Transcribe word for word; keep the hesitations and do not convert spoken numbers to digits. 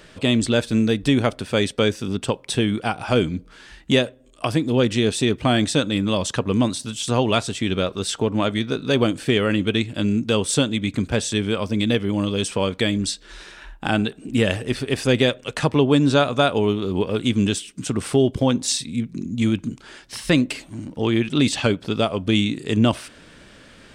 games left, and they do have to face both of the top two at home. Yet, I think the way G F C are playing, certainly in the last couple of months, just the whole attitude about the squad and what have you, that they won't fear anybody, and they'll certainly be competitive, I think, in every one of those five games. And yeah, if if they get a couple of wins out of that, or, or even just sort of four points, you you would think, or you'd at least hope that that would be enough